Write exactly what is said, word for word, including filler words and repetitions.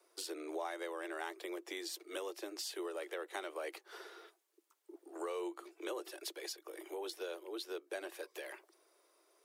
and why they were interacting with these militants who were like, they were kind of like rogue militants, basically? What was the, what was the benefit there?